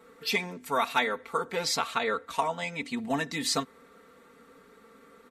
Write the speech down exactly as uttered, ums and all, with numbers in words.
searching for a higher purpose, a higher calling, if you want to do something